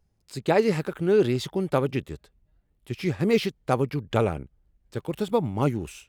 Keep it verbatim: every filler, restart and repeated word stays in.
ژٕ کیٛاز ہیککھ نہٕ ریسہِ کُن توجہ دتھ؟ ژےٚ چھُے ہمیشہٕ توجہ ڈلان۔ ژےٚ کوٚرتھس بہٕ مایوس۔